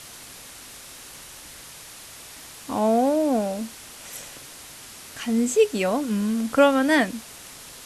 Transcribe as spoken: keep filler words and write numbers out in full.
어, 간식이요? 음, 그러면은